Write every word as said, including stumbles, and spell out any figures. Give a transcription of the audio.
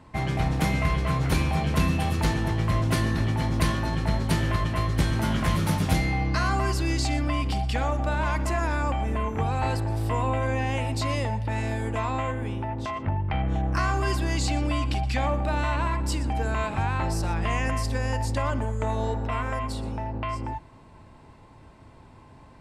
Under old pine trees.